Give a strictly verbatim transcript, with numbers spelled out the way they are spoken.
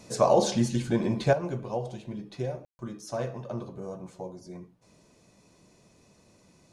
Es war ausschließlich für den internen Gebrauch durch Militär, Polizei und andere Behörden vorgesehen.